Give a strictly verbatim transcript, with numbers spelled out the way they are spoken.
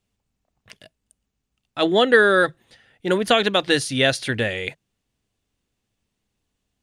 I wonder, you know, we talked about this yesterday.